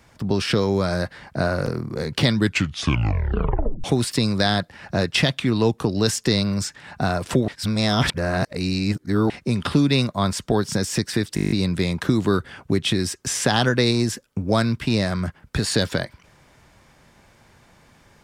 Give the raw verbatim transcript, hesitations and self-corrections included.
We'll show uh, uh, Ken Richardson hosting that. Uh, check your local listings uh, for uh, including on Sportsnet six fifty in Vancouver, which is Saturdays one p.m. Pacific.